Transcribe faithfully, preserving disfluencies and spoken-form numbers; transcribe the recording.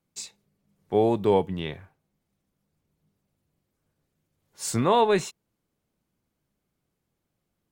поудобнее. Снова